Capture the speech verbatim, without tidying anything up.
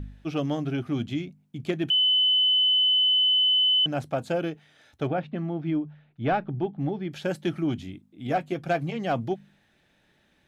dużo mądrych ludzi i kiedy na spacery, to właśnie mówił, jak Bóg mówi przez tych ludzi, jakie pragnienia Bóg